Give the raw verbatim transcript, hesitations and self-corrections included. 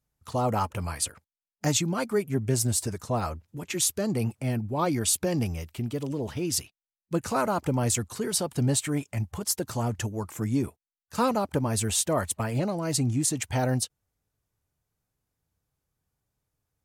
Cloud Optimizer. As you migrate your business to the cloud, what you're spending and why you're spending it can get a little hazy. But Cloud Optimizer clears up the mystery and puts the cloud to work for you. Cloud Optimizer starts by analyzing usage patterns.